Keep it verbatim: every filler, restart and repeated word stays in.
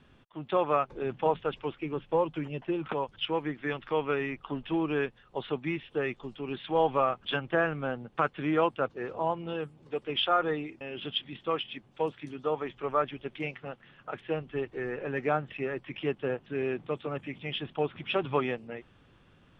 Kultowa postać polskiego sportu i nie tylko, człowiek wyjątkowej kultury osobistej, kultury słowa, dżentelmen, patriota. On do tej szarej rzeczywistości Polski Ludowej wprowadził te piękne akcenty, elegancję, etykietę, to co najpiękniejsze z Polski przedwojennej.